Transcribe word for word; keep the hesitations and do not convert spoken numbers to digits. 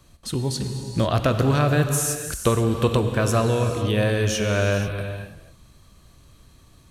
Súhlasím. No a tá druhá vec, ktorú toto ukázalo, je, že